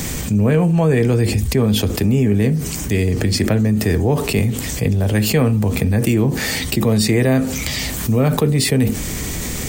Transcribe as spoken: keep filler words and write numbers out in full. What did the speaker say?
nuevos modelos de gestión sostenible, de, principalmente de bosque en la región, bosques nativos, que considera nuevas condiciones